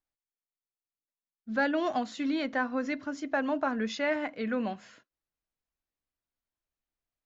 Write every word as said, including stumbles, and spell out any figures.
Vallon-en-Sully est arrosée principalement par le Cher et l'Aumance.